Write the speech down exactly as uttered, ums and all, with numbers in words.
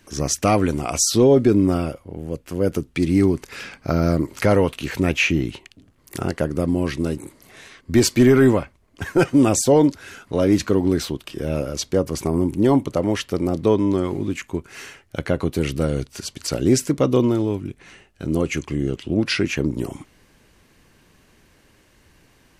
заставлено, особенно вот в этот период э, коротких ночей, а, когда можно без перерыва на сон ловить круглые сутки. А спят в основном днем, потому что на донную удочку, как утверждают специалисты по донной ловле, ночью клюет лучше, чем днем.